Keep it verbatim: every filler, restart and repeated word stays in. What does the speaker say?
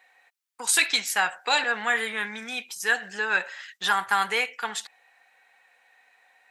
Pour ceux qui ne le savent pas, là, moi, j'ai eu un mini-épisode, là, j'entendais, comme je